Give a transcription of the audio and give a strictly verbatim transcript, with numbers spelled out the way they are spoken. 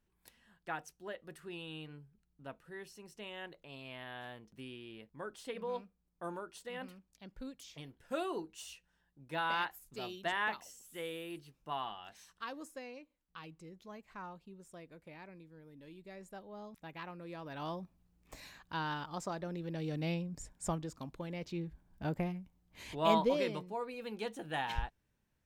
got split between the piercing stand and the merch table, mm-hmm. or merch stand. Mm-hmm. And Pooch. And Pooch got backstage the backstage boss. boss. I will say, I did like how he was like, okay, I don't even really know you guys that well. Like, I don't know y'all at all. Uh, also, I don't even know your names, so I'm just going to point at you, okay? Well, then, okay, before we even get to that,